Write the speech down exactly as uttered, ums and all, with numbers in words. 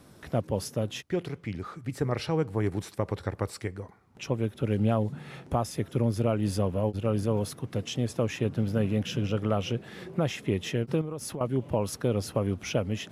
postać. Piotr Pilch, wicemarszałek województwa podkarpackiego. Człowiek, który miał pasję, którą zrealizował, zrealizował skutecznie, stał się jednym z największych żeglarzy na świecie. Tym rozsławił Polskę, rozsławił Przemyśl.